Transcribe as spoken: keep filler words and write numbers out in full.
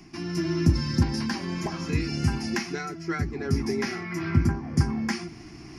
See? It's now tracking everything out.